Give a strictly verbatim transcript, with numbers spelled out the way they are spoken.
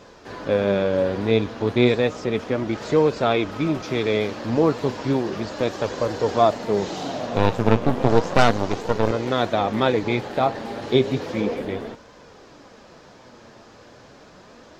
eh, nel poter essere più ambiziosa e vincere molto più rispetto a quanto fatto eh, soprattutto quest'anno, che è stata un'annata maledetta e difficile.